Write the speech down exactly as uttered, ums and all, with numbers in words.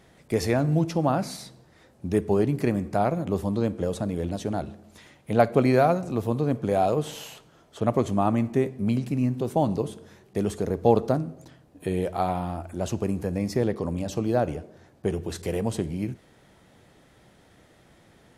que sean mucho más de poder incrementar los fondos de empleados a nivel nacional. En la actualidad, los fondos de empleados son aproximadamente mil quinientos fondos, de los que reportan eh, a la Superintendencia de la Economía Solidaria, pero pues queremos seguir